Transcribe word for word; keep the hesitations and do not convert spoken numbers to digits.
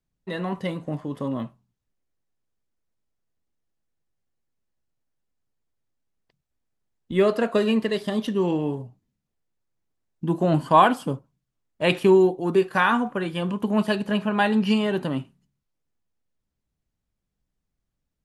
Eu não tenho consulta ou não. E outra coisa interessante do, do consórcio é que o, o de carro, por exemplo, tu consegue transformar ele em dinheiro também.